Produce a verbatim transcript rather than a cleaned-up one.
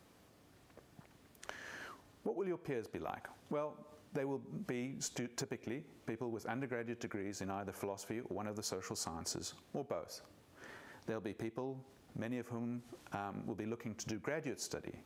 What will your peers be like? Well, they will be typically people with undergraduate degrees in either philosophy or one of the social sciences, or both. There'll be people, many of whom um, will be looking to do graduate study